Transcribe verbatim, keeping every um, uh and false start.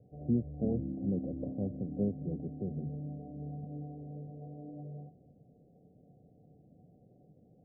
He is forced to make a controversial decision.